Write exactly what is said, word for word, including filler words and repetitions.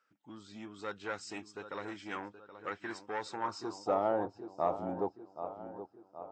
inclusive os adjacentes daquela região, para que eles possam acessar a Avenida